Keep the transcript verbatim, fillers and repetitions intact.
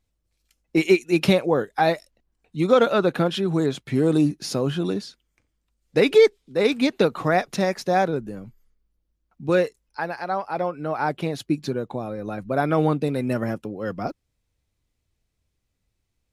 It, it it can't work. I you go to other countries where it's purely socialist, they get they get the crap taxed out of them. But I, I don't I don't know. I can't speak to their quality of life, but I know one thing they never have to worry about.